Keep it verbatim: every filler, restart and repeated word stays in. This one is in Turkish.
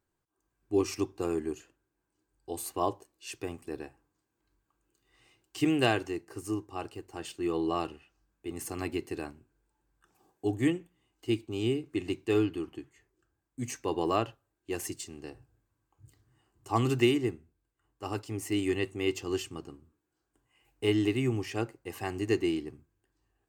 Boşlukta ölür. Oswald Spengler'e. Kim derdi kızıl parke taşlı yollar beni sana getiren? O gün tekniği birlikte öldürdük. Üç babalar yas içinde. Tanrı değilim. Daha kimseyi yönetmeye çalışmadım. Elleri yumuşak efendi de değilim.